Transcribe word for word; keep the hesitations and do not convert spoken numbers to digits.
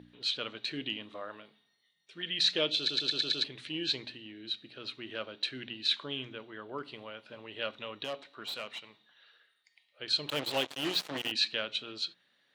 instead of a two D environment. three D Sketch is confusing to use because we have a two D screen that we are working with and we have no depth perception. I sometimes like to use three D sketches